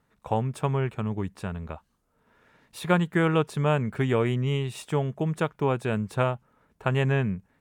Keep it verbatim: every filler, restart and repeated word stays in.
검첨을 겨누고 있지 않은가. 시간이 꽤 흘렀지만 그 여인이 시종 꼼짝도 하지 않자 다니엘은